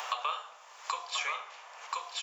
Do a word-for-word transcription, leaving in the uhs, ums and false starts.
Apa? Cooked shrimp. Cooked